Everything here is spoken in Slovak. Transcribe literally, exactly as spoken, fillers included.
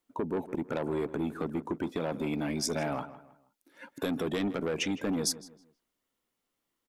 ako Boh pripravuje príchod vykupiteľa v dejinách Izraela. V tento deň prvé čítanie z